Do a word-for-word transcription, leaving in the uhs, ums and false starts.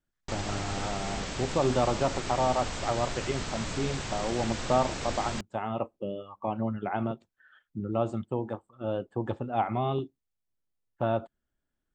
فوصل درجات الحرارة تسعة وأربعين خمسين، فهو مضطر. طبعا أنت عارف آه، قانون العمل إنه لازم توقف آه، توقف الأعمال. ف